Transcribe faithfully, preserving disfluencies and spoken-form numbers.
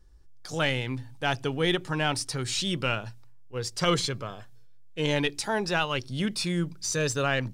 claimed that the way to pronounce Toshiba was Toshiba. And it turns out like YouTube says that I am